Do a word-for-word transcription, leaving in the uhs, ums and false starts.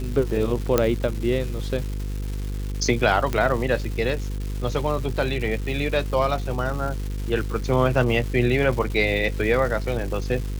vendedor por ahí también, no sé. Sí, claro, claro. Mira, si quieres, no sé cuándo tú estás libre. Yo estoy libre toda la semana y el próximo mes también estoy libre porque estoy de vacaciones. Entonces,